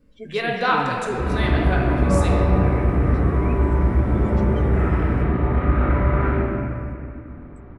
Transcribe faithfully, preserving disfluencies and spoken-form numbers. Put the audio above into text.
Get a doctor to examine her, he said.